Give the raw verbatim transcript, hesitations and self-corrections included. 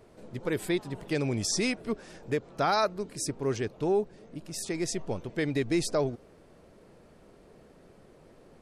de prefeito de pequeno município, deputado que se projetou e que chega a esse ponto. O P M D B está